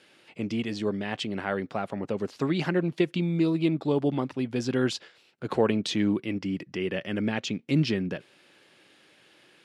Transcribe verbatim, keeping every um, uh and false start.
Indeed is your matching and hiring platform with over three hundred fifty million global monthly visitors, according to Indeed data, and a matching engine that